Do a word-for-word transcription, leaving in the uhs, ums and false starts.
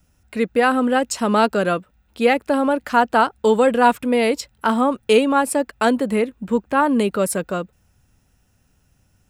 कृपया हमरा क्षमा करब किएक तँ हमर खाता ओवरड्राफ्टमे अछि आ हम एहि मासक अन्त धरि भुगतान नहि कऽ सकब।